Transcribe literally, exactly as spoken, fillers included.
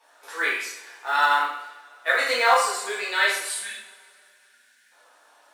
trees. Um, everything else is moving nice and smooth.